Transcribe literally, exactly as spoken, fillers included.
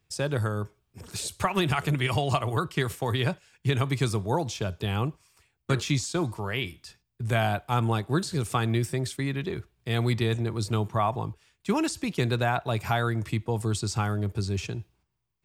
said to her, there's probably not going to be a whole lot of work here for you, you know, because the world shut down. But she's so great that I'm like, we're just going to find new things for you to do. And we did, and it was no problem. Do you want to speak into that, like hiring people versus hiring a position?